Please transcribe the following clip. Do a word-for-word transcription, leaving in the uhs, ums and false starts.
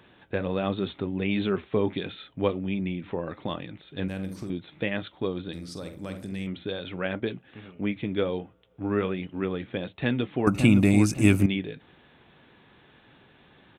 that allows us to laser focus what we need for our clients. And that includes fast closings, like like the name says, rapid. Mm-hmm. We can go really, really fast, ten to fourteen days if needed.